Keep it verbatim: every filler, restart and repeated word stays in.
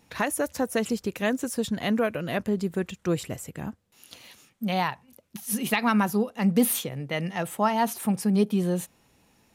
Heißt das tatsächlich, die Grenze zwischen Android und Apple, die wird durchlässiger? Naja, ich sage mal mal so ein bisschen, denn äh, vorerst funktioniert dieses